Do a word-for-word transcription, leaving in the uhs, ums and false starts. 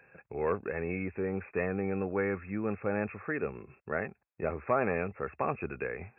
or anything standing in the way of you and financial freedom, right? Yahoo Finance, our sponsor today,